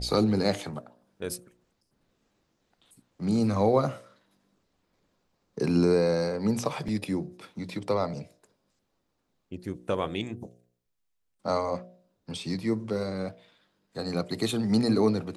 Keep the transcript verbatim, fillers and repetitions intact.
سؤال من الآخر بقى. اسأل. مين هو ال- مين صاحب يوتيوب؟ يوتيوب تبع مين؟ يوتيوب تبع مين؟ اه مش يوتيوب، آه، يعني الابلكيشن، مين الاونر